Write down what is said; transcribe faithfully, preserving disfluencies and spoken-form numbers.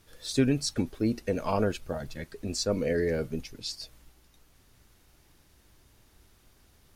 Students complete an honors project in some area of interest.